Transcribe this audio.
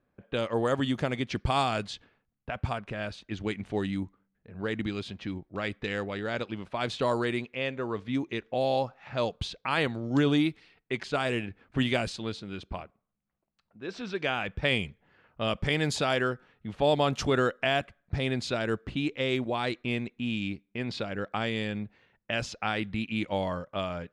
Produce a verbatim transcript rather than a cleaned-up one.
uh, or wherever you kind of get your pods, that podcast is waiting for you and ready to be listened to right there. While you're at it, leave a five-star rating and a review. It all helps. I am really excited for you guys to listen to this pod. This is a guy, Payne, uh, Payne Insider. You can follow him on Twitter at Payne Insider, P A Y N E Insider, I N S I D E R. Uh,